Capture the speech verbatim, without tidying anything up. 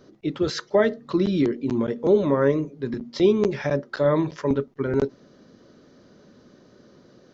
It was quite clear in my own mind that the thing had come from the planet